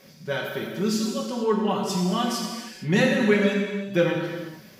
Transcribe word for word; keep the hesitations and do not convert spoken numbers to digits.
that faith. This is what the Lord wants. He wants men and women that are